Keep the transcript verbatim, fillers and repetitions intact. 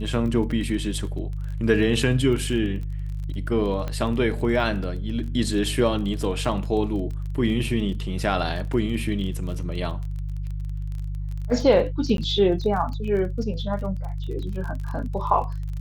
人生就必须是吃苦，你的人生就是一个相对灰暗的，一一直需要你走上坡路，不允许你停下来，不允许你怎么怎么样。而且不仅是这样，就是不仅是那种感觉，就是很很不好，